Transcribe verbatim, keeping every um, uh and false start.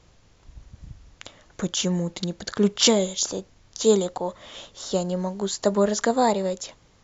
почему ты не подключаешься телеку я не могу с тобой разговаривать